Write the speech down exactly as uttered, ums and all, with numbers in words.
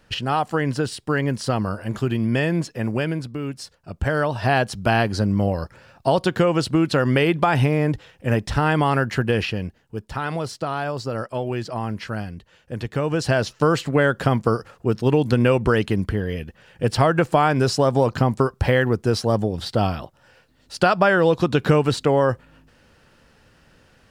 Offerings this spring and summer, including men's and women's boots, apparel, hats, bags, and more. Altacovis boots are made by hand in a time-honored tradition with timeless styles that are always on trend. And Tecovas has first wear comfort with little to no break-in period. It's hard to find this level of comfort paired with this level of style. Stop by your local Tecovas store.